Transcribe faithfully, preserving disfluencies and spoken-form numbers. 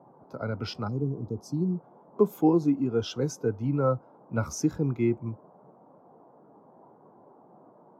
einer Beschneidung unterziehen, bevor sie ihre Schwester Dina nach Sichem geben.